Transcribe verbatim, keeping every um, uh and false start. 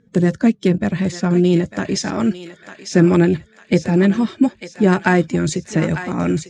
ajattelen, että kaikkien perheissä on niin, että isä on semmoinen etäinen hahmo ja äiti on sitten se, joka on